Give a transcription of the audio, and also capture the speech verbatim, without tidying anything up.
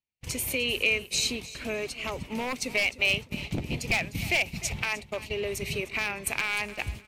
to see if she could help motivate me into getting fit and hopefully lose a few pounds. And